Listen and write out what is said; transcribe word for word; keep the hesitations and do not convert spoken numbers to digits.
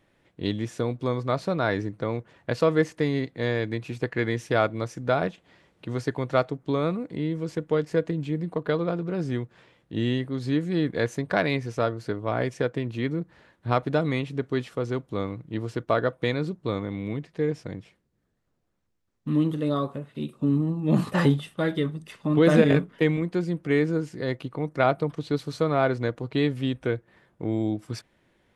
Eles são planos nacionais, então é só ver se tem é, dentista credenciado na cidade, que você contrata o plano e você pode ser atendido em qualquer lugar do Brasil. E inclusive é sem carência, sabe? Você vai ser atendido rapidamente depois de fazer o plano. E você paga apenas o plano, é muito interessante. Muito legal, cara. Fiquei com vontade de pagar, vou te Pois contar, é, viu? tem muitas empresas é, que contratam para os seus funcionários, né? Porque evita o